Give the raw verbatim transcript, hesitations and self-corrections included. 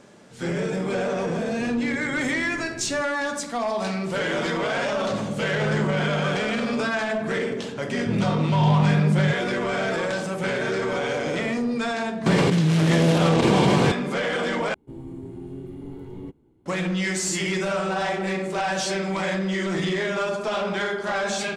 Fairly well, when you hear the chariots calling, fairly well, fairly well, in that great again the morning, fairly well, yes, fairly well, in that great again the morning, fairly well. When you see the lightning flashing, when you hear the thunder crashing,